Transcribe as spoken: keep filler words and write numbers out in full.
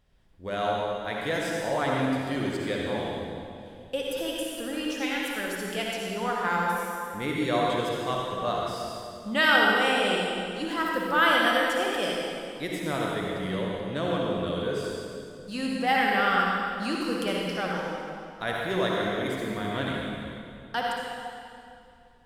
Well, I guess all I need to do is get home. It takes three transfers to get to your house. Maybe I'll just hop the bus. No way! You have to buy another ticket. It's not a big deal. No one will notice. You'd better not. You could get in trouble. I feel like I'm wasting my money. A